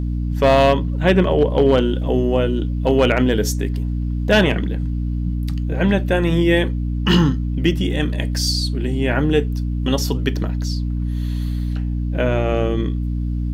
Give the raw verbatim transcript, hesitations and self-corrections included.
فهيدا اول اول اول عمله للستيكينج. ثاني عمله، العمله الثانيه هي بي تي ام اكس، واللي هي عمله منصه بيتماكس.